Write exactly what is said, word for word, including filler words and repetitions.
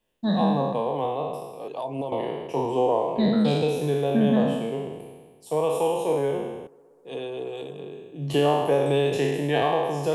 Hı hı. Anlatamam ama anlamıyor. Çok zor Hı anlıyor. hı. Ben de Hı sinirlenmeye hı. başlıyorum. Sonra soru soruyorum. Eee, cevap vermeye çekiniyor ama kızacak